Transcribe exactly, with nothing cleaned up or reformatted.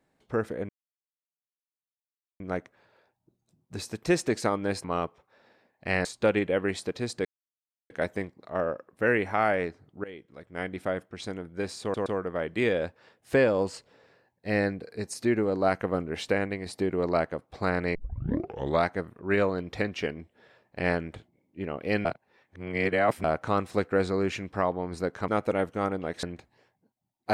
perfect. And like the statistics on this up and studied every statistic, I think are very high rate, like ninety-five percent of this sort sort of idea fails, and it's due to a lack of understanding, it's due to a lack of planning, a lack of real intention, and you know, in uh, it out uh, conflict resolution problems that come. Not that I've gone in like and